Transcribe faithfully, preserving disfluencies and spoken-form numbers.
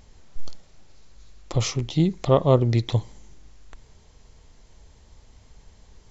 пошути про орбиту